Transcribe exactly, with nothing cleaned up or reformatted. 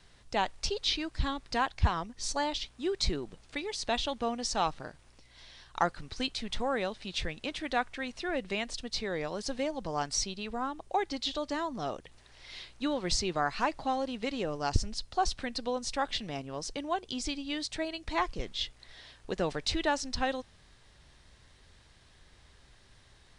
dot teach u comp dot com slash YouTube for your special bonus offer. Our complete tutorial featuring introductory through advanced material is available on C D ROM or digital download. You will receive our high-quality video lessons plus printable instruction manuals in one easy-to-use training package. With over two dozen titles